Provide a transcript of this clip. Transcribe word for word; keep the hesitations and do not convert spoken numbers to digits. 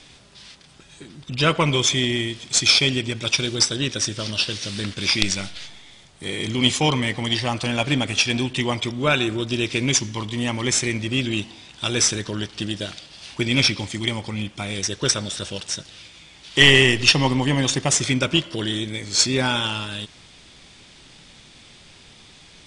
Già quando si, si sceglie di abbracciare questa vita si fa una scelta ben precisa. Eh, l'uniforme, come diceva Antonella prima, che ci rende tutti quanti uguali, vuol dire che noi subordiniamo l'essere individui all'essere collettività. Quindi noi ci configuriamo con il Paese, e questa è la nostra forza. E diciamo che muoviamo i nostri passi fin da piccoli, sia